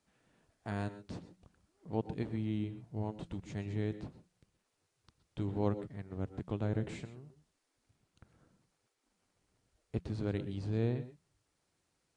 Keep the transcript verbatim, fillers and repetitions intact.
And what if we want to change it to work in vertical direction? It is very easy.